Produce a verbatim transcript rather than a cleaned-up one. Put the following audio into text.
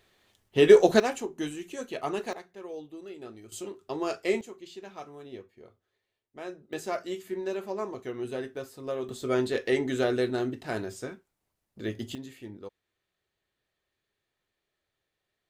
Harry o kadar çok gözüküyor ki ana karakter olduğuna inanıyorsun ama en çok işi de Hermione yapıyor. Ben mesela ilk filmlere falan bakıyorum. Özellikle Sırlar Odası bence en güzellerinden bir tanesi. Direkt ikinci filmde.